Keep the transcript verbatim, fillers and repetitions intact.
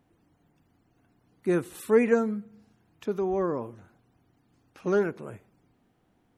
give freedom to the world politically.